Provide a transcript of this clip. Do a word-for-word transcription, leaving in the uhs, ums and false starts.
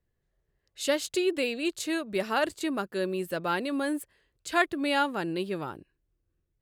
ششٹھی دیوی چھِ بِہار چہِ مقٲمی زبانہِ منٛز چھٹھ میا وننہٕ یِوان۔